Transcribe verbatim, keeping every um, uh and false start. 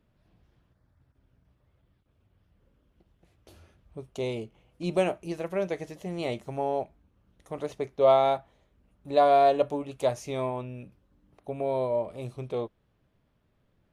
Ok. Y bueno, y otra pregunta que te tenía ahí como con respecto a la, la publicación como en junto.